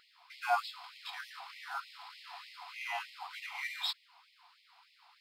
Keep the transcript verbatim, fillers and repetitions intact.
asshole material here. And we're going to use